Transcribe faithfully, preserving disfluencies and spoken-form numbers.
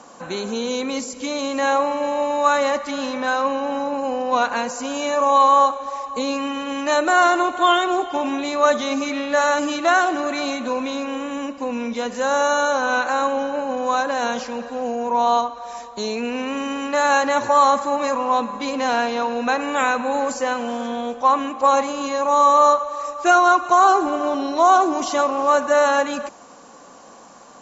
به مسكينا ويتيما وأسيرا إنما نطعمكم لوجه الله لا نريد منكم جزاء ولا شكورا إنا نخاف من ربنا يوما عبوسا قمطريرا فوقاهم الله شر ذلك